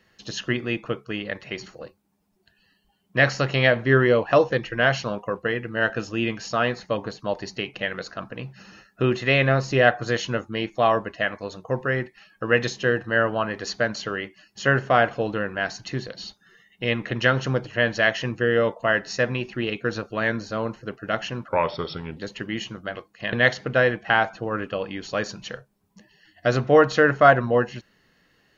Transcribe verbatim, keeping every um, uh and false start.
discreetly, quickly, and tastefully. Next, looking at Vireo Health International Incorporated, America's leading science-focused multi-state cannabis company, who today announced the acquisition of Mayflower Botanicals Incorporated, a registered marijuana dispensary certified holder in Massachusetts. In conjunction with the transaction, Vireo acquired seventy-three acres of land zoned for the production, processing, and distribution of medical cannabis, an expedited path toward adult use licensure. As a board-certified and board